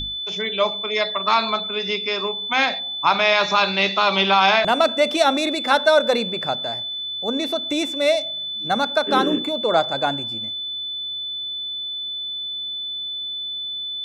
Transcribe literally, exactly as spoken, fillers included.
यशस्वी लोकप्रिय प्रधानमंत्री जी के रूप में हमें ऐसा नेता मिला है। नमक देखिए अमीर भी खाता है और गरीब भी खाता है। उन्नीस सौ तीस में नमक का कानून क्यों तोड़ा था गांधी जी ने?